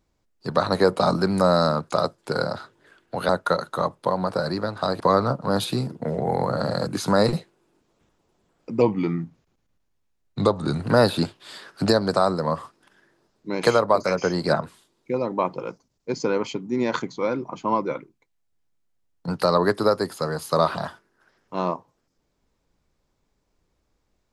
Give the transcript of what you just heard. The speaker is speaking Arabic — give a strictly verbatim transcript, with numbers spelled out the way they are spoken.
يبقى احنا كده اتعلمنا بتاعت آه، وغا ك- كاباما تقريبا، حاجة كاباما ماشي، ودي اسمها ايه؟ دبلن. دبلن ماشي. دي بنتعلم اهو. كده ماشي أربعة تلاتة ليك يا عم. كده أربعة تلاتة. اسأل يا باشا، اديني آخر سؤال عشان أقضي عليك. انت لو جبت ده تكسب يا الصراحة. اه.